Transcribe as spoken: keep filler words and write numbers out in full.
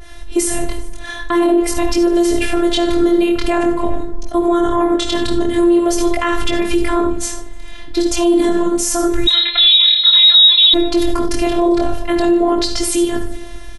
he said. "I am expecting a visit from a gentleman named Gathercole, a one-armed gentleman whom you must look after if he comes. Detain him on some pretext. They're difficult to get hold of, and I want to see him."